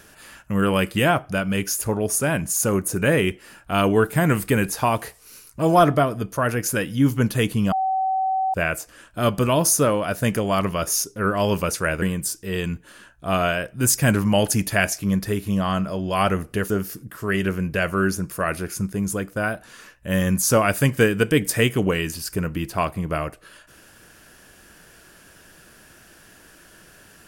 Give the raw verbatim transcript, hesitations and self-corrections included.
And we were like, yeah, that makes total sense. So today, uh, we're kind of going to talk a lot about the projects that you've been taking on that, uh, but also I think a lot of us, or all of us rather, in uh, this kind of multitasking and taking on a lot of different creative endeavors and projects and things like that. And so I think the, the big takeaway is just going to be talking about